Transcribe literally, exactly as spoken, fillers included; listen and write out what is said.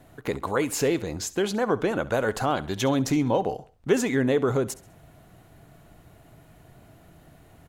Freaking great savings. There's never been a better time to join T-Mobile. Visit your neighborhood's